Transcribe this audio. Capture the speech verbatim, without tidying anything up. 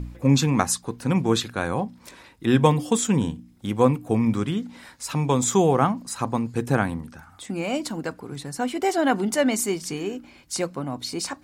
공식 마스코트는 무엇일까요? 일 번 호순이, 이 번 곰돌이, 삼 번 수호랑, 사 번 베테랑입니다. 중에 정답 고르셔서 휴대전화 문자메시지 지역번호 없이 샵